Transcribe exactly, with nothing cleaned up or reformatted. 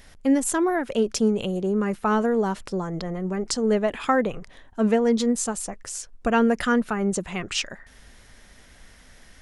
In the summer of eighteen eighty, my father left London and went to live at Harding, a village in Sussex, but on the confines of Hampshire.